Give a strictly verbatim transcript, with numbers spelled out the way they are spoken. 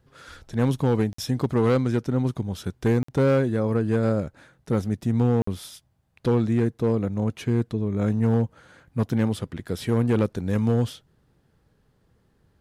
Teníamos como veinticinco programas, ya tenemos como setenta y ahora ya transmitimos todo el día y toda la noche, todo el año. No teníamos aplicación, ya la tenemos.